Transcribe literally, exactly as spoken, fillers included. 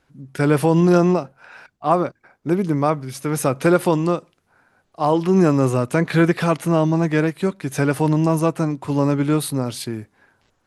Telefonun yanına abi, ne bileyim abi, işte mesela telefonunu aldın yanına, zaten kredi kartını almana gerek yok ki. Telefonundan zaten kullanabiliyorsun her şeyi.